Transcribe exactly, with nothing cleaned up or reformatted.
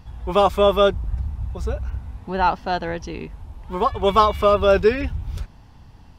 Without further, what's it? Without further ado. Without, without further ado.